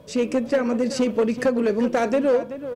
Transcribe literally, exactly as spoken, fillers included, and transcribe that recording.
সেই ক্ষেত্রে আমাদের সেই পরীক্ষাগুলো এবং তাদেরও